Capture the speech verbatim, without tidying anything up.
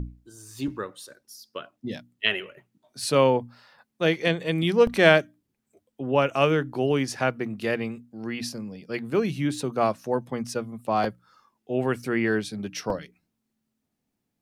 zero sense. But yeah, anyway. So, like, and, and you look at what other goalies have been getting recently. Like, Ville Husso got four point seven five over three years in Detroit.